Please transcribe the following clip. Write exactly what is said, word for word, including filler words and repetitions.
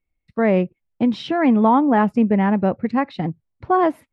spray, ensuring long-lasting banana boat protection. Plus,